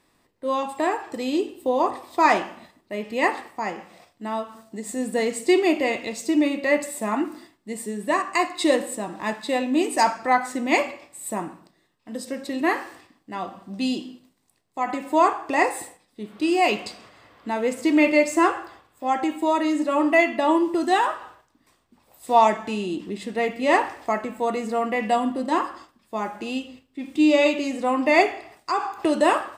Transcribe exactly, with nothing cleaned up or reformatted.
two after three, four, five. Right here five. Now this is the estimated estimated sum. This is the actual sum. Actual means approximate sum. Understood, children? Now B. forty-four plus fifty-eight. Now estimated sum. forty-four is rounded down to the forty. We should write here forty-four is rounded down to the forty. fifty-eight is rounded up to the